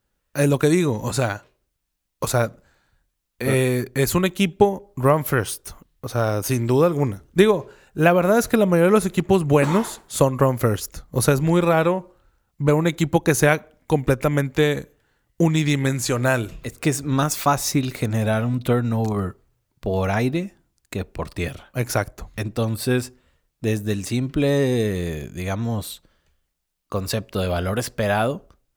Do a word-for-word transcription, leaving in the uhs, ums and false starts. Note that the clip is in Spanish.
Es lo que digo, o sea, o sea, eh, es un equipo run first, o sea, sin duda alguna. Digo, la verdad es que la mayoría de los equipos buenos son run first. O sea, es muy raro ver un equipo que sea completamente unidimensional. Es que es más fácil generar un turnover por aire que por tierra. Exacto. Entonces, desde el simple, digamos, concepto de valor esperado,